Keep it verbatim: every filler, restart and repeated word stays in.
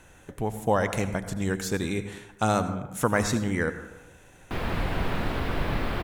before I came back to New York City um, for my senior year.